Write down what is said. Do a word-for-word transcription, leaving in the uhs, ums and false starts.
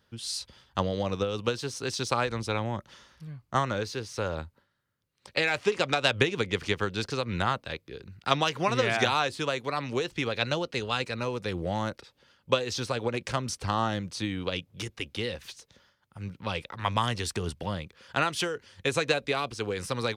I want one of those, but it's just it's just items that I want. Yeah. I don't know. It's just, uh, and I think I'm not that big of a gift giver just because I'm not that good. I'm like one of those yeah. guys who, like, when I'm with people, like, I know what they like, I know what they want, but it's just like when it comes time to, like, get the gift, I'm like, my mind just goes blank. And I'm sure it's like that the opposite way. And someone's like,